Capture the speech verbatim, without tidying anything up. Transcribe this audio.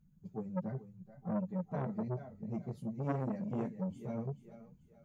cuenta, aunque tarde, de que su guía le había costado